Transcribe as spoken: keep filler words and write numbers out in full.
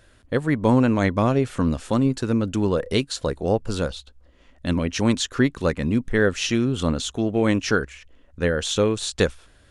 Every bone in my body, from the funny to the medulla, aches like all possessed, and my joints creak like a new pair of shoes on a schoolboy in church. They are so stiff.